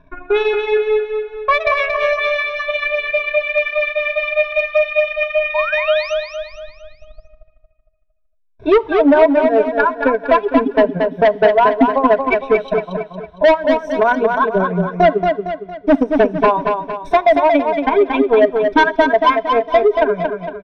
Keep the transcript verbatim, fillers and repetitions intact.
You can know him as Doctor Frankenstein from the Rocky Horror Picture Show, or the Smarty Mother. This is Saint Paul. Sunday morning is Penn Penguins talking about their century.